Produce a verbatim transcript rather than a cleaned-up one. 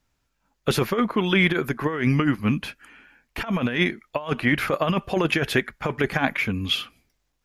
As a vocal leader of the growing movement, Khamenei argued for unapologetic public actions.